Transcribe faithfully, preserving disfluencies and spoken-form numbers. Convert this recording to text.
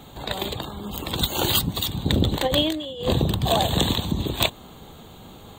What do you need? What?